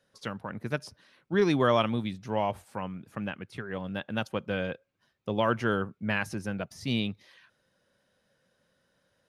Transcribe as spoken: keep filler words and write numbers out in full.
are important, because that's really where a lot of movies draw from from that material, and that and that's what the the larger masses end up seeing.